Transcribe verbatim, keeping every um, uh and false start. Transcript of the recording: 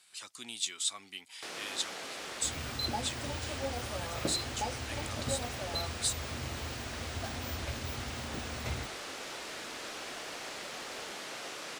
ひゃくにじゅうさんびん、えー、ジャンボ機の通常時刻からさんじゅうよねんが経つということです。